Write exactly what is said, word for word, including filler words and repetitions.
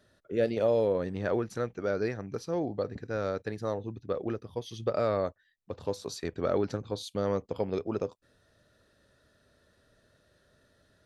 يعني اه يعني هي اول سنه بتبقى اعدادي هندسه، وبعد كده تاني سنه على طول بتبقى اولى تخصص بقى. بتخصص، هي بتبقى اول سنه تخصص، ما ما التخصص اولى تخصص.